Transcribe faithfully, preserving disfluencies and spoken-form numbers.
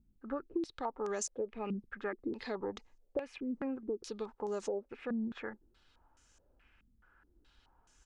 The bookcase proper rested upon this projecting cupboard, thus raising the books above the level of the furniture.